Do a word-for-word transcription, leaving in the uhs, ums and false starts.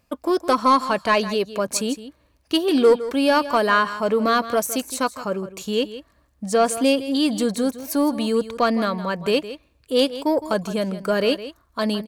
को तह हटाइएपछि केही लोकप्रिय कलाहरूमा प्रशिक्षकहरू थिए जसले यी जुजुत्सु व्युत्पन्नमध्ये एकको अध्ययन गरे अनि